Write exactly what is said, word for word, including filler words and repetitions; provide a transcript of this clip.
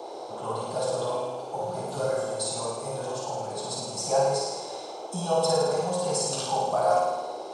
Gloritas fueron objeto de reflexión en esos congresos iniciales y observemos que sin comparar